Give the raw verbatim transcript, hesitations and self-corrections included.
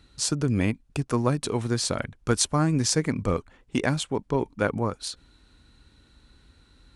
said the mate. "Get the lights over the side." But spying the second boat, he asked what boat that was.